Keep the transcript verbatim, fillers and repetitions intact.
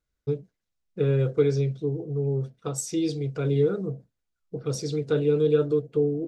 É, por exemplo, no fascismo italiano, o fascismo italiano ele adotou